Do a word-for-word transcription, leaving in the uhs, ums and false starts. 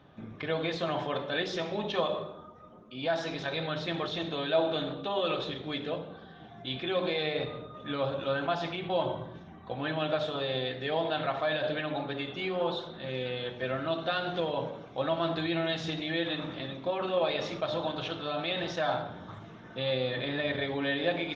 Creo que eso nos fortalece mucho y hace que saquemos el cien por ciento del auto en todos los circuitos. Y creo que los, los demás equipos, como vimos en el caso de, de Honda, en Rafaela estuvieron competitivos, eh, pero no tanto o no mantuvieron ese nivel en, en Córdoba, y así pasó con Toyota también. Esa eh, es la irregularidad que